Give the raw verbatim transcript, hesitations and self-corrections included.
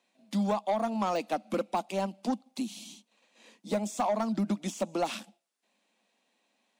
dua orang malaikat berpakaian putih yang seorang duduk di sebelah